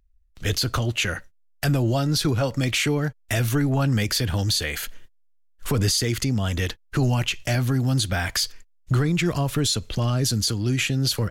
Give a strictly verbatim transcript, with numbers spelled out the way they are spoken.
It's a culture, and the ones who help make sure everyone makes it home safe. For the safety-minded who watch everyone's backs, Grainger offers supplies and solutions for